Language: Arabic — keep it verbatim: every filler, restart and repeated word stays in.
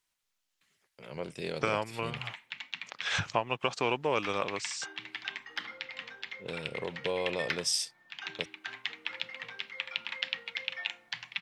عملت ايه انت ولا رحت عم... فين؟ عمرك رحت اوروبا ولا لا بس؟ آه، اوروبا لا لسه.